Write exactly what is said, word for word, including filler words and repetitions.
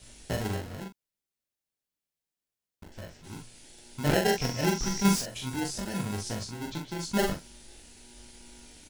Neither can any preconception be a sign of necessity which exists not.